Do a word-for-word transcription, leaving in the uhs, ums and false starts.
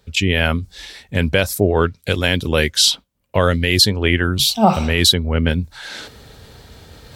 G M, and Beth Ford at Land O'Lakes are amazing leaders, oh. amazing women.